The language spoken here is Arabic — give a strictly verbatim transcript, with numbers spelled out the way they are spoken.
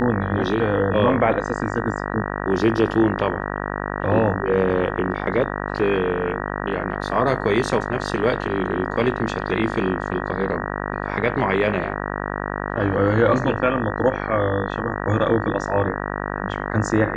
هي وزيت المنبع اه الاساسي لزيت الزيتون. وزيت زيتون طبعا. اه. ال- الحاجات آه، يعني اسعارها كويسه، وفي نفس الوقت ال- الكواليتي مش هتلاقيه في ال- في القاهره، حاجات معينه يعني. ايوه ايوه، هي اصلا انت فعلا مطروح آه، شبه القاهره قوي في الاسعار، يعني مش مكان سياحي.